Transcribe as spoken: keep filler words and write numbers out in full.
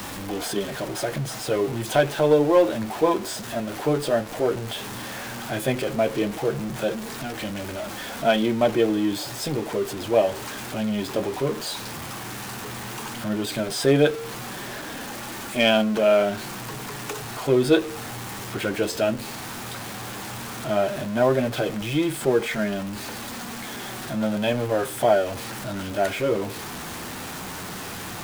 we'll see in a couple seconds. So we've typed hello world in quotes, and the quotes are important. I think it might be important that, okay, maybe not. Uh, you might be able to use single quotes as well, but I'm going to use double quotes. And we're just going to save it and uh, close it, which I've just done. Uh, and now we're going to type G Fortran, and then the name of our file, and then dash O.